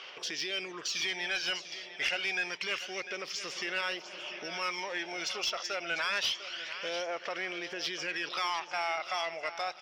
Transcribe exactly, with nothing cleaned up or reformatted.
اكسجين، والاكسجين ينجم يخلينا نتلف والتنفس الصناعي وما يوصلوش اقسام الانعاش. اضطرينا لتجهيز هذه القاعه قاعه مغطاه.